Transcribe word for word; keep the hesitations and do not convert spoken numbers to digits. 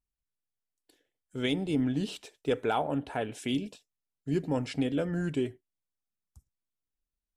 Wenn dem Licht der Blauanteil fehlt, wird man schneller müde.